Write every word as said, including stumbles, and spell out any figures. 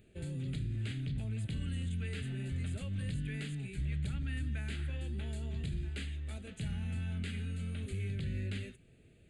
All these foolish ways with these hopeless strays keep you coming back for more. By the time you hear it, it's